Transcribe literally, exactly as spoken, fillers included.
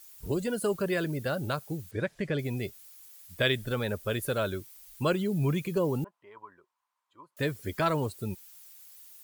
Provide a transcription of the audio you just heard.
భోజన సౌకర్యాల మీద నాకు విరక్తి కలిగింది. దరిద్రమైన పరిసరాలు మరియు మురికిగా ఉన్న టేబుళ్లు చూస్తే వికారం వస్తుంది.